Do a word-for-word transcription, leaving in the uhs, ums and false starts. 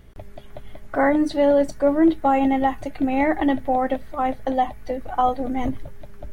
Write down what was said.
Gordonsville is governed by an elected mayor and a board of five elective aldermen.